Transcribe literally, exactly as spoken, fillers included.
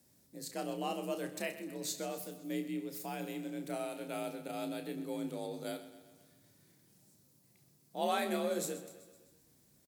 It's got a lot of other technical stuff that maybe with Philemon and da da da da da, and I didn't go into all of that. All I know is that